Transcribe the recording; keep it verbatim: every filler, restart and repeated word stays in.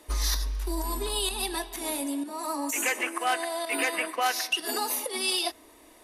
Pour oublier ma peine immense, je veux m'enfuir.